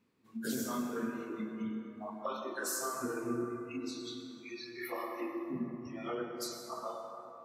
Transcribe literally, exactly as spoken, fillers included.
Cassandra di a parte Cassandra di sostituisce di fatti in generale